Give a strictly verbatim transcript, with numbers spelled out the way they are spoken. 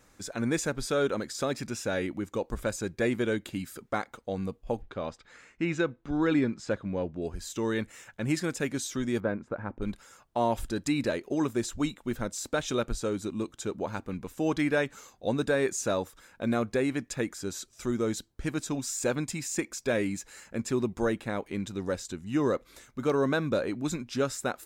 And in this episode, I'm excited to say we've got Professor David O'Keefe back on the podcast. He's a brilliant Second World War historian, and he's going to take us through the events that happened after D-Day. All of this week, we've had special episodes that looked at what happened before D-Day, on the day itself, and now David takes us through those pivotal seventy-six days until the breakout into the rest of Europe. We've got to remember, it wasn't just that